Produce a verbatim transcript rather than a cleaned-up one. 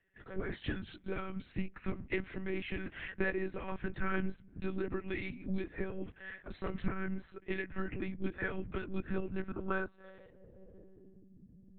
questions um, seek some information that is oftentimes deliberately withheld, sometimes inadvertently withheld, but withheld nevertheless.